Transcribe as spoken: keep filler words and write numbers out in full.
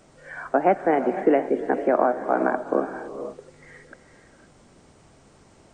A hetvenedik születésnapja alkalmából.